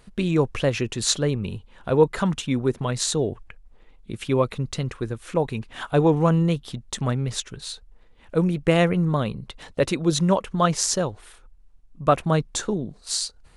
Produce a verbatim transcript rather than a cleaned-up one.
be your pleasure to slay me, I will come to you with my sword. If you are content with a flogging, I will run naked to my mistress. Only bear in mind that it was not myself, but my tools